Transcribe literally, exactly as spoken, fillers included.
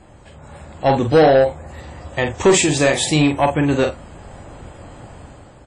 of the bowl and pushes that steam up into the